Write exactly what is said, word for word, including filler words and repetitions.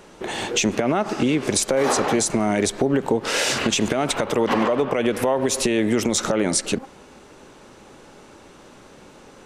чемпионат и представить, соответственно, республику на чемпионате, который в этом году пройдет в августе в Южно-Сахалинске.